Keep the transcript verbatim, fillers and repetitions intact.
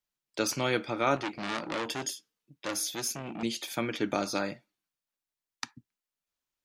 Das neue Paradigma lautet, dass Wissen nicht vermittelbar sei.